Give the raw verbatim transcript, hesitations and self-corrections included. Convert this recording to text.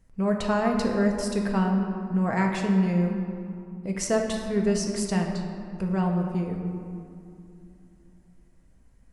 nor tie to earths to come, nor action new, except through this extent, the realm of you.